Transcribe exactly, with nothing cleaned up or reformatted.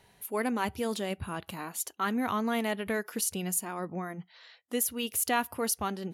For the My P L J podcast, I'm your online editor, Christina Sauerborn. This week, staff correspondent